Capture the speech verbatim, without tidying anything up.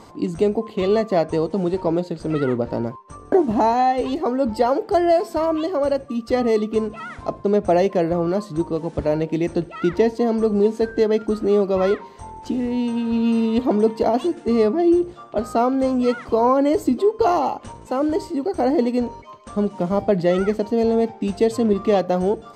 इस गेम को खेलना चाहते हो तो मुझे कमेंट सेक्शन में जरूर बताना। अरे भाई हम लोग जंप कर रहे हैं, सामने हमारा टीचर है, लेकिन अब तो मैं पढ़ाई कर रहा हूँ ना शिजुका को पढ़ाने के लिए, तो टीचर से हम लोग मिल सकते हैं भाई, कुछ नहीं होगा भाई। जी हम लोग जा सकते हैं भाई। और सामने ये कौन है? शिजुका। सामने शिजुका खड़ा है, लेकिन हम कहाँ पर जाएंगे? सबसे पहले मैं टीचर से मिलके आता हूँ